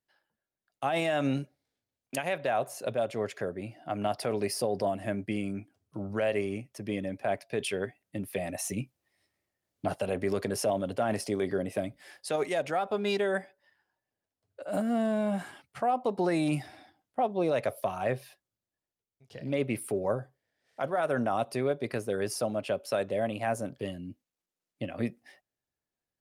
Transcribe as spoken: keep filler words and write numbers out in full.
I am. I have doubts about George Kirby. I'm not totally sold on him being ready to be an impact pitcher in fantasy. Not that I'd be looking to sell him in a dynasty league or anything. So yeah, drop a meter. Uh, probably, probably like a five. Okay, maybe four. I'd rather not do it because there is so much upside there, and he hasn't been, you know, he